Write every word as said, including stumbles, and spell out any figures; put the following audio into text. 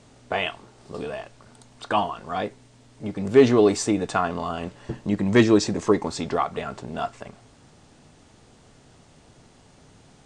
Bam. Look at that. It's gone, right? You can visually see the timeline. You can visually see the frequency drop down to nothing.